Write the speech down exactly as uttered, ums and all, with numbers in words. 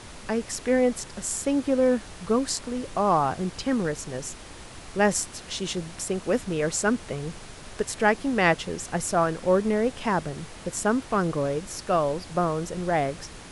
I experienced a singular, ghostly awe and timorousness, lest she should sink with me or something. But striking matches, I saw an ordinary cabin, with some fungoids, skulls, bones, and rags,